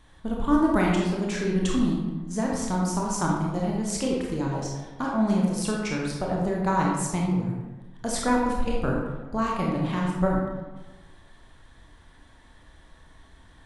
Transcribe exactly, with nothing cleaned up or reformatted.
But upon the branches of a tree between, Zeb Stump saw something that had escaped the eyes not only of the searchers but of their guide Spangler. A scrap of paper, blackened and half burnt,